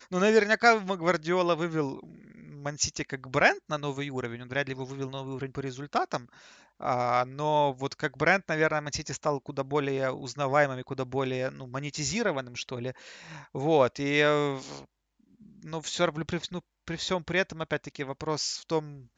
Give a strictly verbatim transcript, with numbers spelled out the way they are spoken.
Ну, наверняка Гвардиола вывел Ман-Сити как бренд на новый уровень. Он вряд ли его вывел на новый уровень по результатам. А, но вот как бренд, наверное, Ман-Сити стал куда более узнаваемым и куда более, ну, монетизированным, что ли. Вот. И, ну, все, при, ну, при всем при этом, опять-таки, вопрос в том,